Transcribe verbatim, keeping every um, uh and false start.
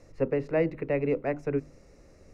Specialized category of X